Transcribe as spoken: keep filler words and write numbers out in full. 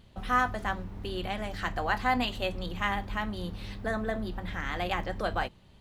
ภาพประจำปีได้เลยค่ะแต่ว่าถ้าในเคสนี้ถ้าถ้ามีเริ่มเริ่มมีปัญหาอะไรอยากจะตรวจบ่อย